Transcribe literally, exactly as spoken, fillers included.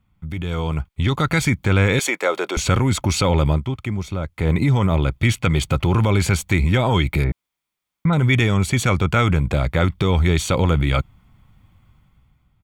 Videoon, joka käsittelee esitäytetyssä ruiskussa olevan tutkimuslääkkeen ihon alle pistämistä turvallisesti ja oikein. Tämän videon sisältö täydentää käyttöohjeissa olevia